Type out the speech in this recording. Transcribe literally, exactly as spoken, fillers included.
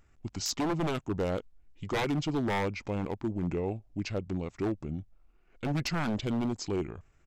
With the skill of an acrobat, he got into the lodge by an upper window, which had been left open, and returned ten minutes later.